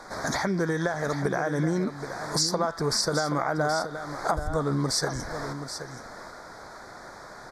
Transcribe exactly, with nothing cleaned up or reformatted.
الحمد لله رب العالمين، والصلاة والسلام على أفضل المرسلين.